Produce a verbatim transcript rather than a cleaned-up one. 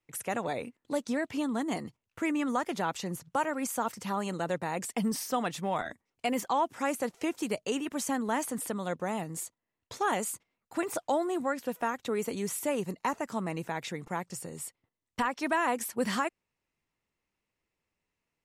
getaway, like European linen, premium luggage options, buttery soft Italian leather bags, and so much more. And is all priced at fifty to eighty percent less than similar brands. Plus, Quince only works with factories that use safe and ethical manufacturing practices. Pack your bags with high